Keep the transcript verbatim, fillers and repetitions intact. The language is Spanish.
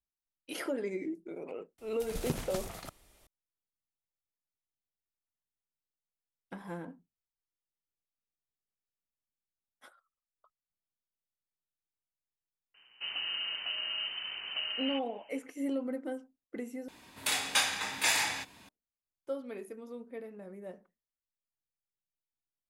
Híjole, lo detesto. Ajá. No, es que es el hombre más precioso. Todos merecemos un Jera en la vida.